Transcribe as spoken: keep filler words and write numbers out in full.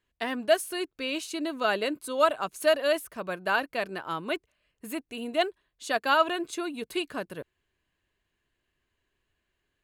احمدس سۭتۍ پیش ینہٕ والٮ۪ن ژور افسر ٲسۍ خبردار کرنہٕ آمٕتۍ زِ تہنٛدٮ۪ن شکاورن چھُ یُتھُے خطرٕ۔